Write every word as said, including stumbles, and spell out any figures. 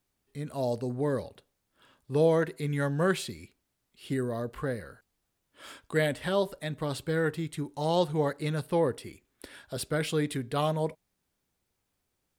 in all the world. Lord, in your mercy, hear our prayer. Grant health and prosperity to all who are in authority, especially to Donald